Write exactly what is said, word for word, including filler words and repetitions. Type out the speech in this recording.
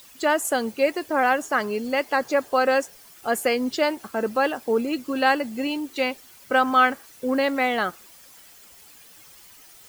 च्या संकेतथळार सांगिल्ले ताचे परस ॲसेन्शन हर्बल होली गुलाल ग्रीन चें प्रमाण उणें मेळ्ळां.